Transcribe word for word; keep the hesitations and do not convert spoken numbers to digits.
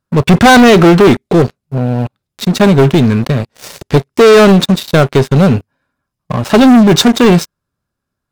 뭐 비판의 글도 있고 어, 칭찬의 글도 있는데 백대현 청취자께서는 어, 사전 준비를 철저히 했